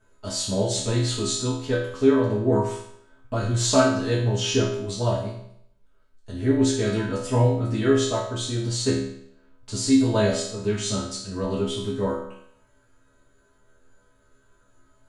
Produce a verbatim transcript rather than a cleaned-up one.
A small space was still kept clear on the wharf, by whose side the admiral's ship was lying, and here was gathered a throng of the aristocracy of the city to see the last of their sons and relatives of the guard.